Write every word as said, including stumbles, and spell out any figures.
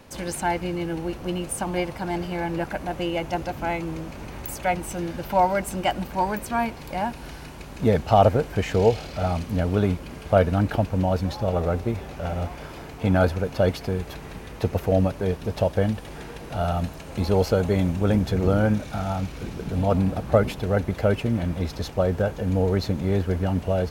We're deciding, you know, we, we need somebody to come in here and look at maybe identifying strengths and the forwards and getting the forwards right, yeah? Yeah, part of it for sure. Um, you know, Willie played an uncompromising style of rugby. Uh, he knows what it takes to, to, to perform at the, the top end. Um, he's also been willing to learn um, the modern approach to rugby coaching, and he's displayed that in more recent years with young players